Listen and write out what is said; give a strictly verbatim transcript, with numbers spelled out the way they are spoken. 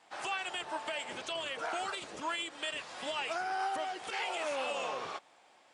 Flying him in from Vegas. It's only a forty-three minute flight from Vegas. Oh.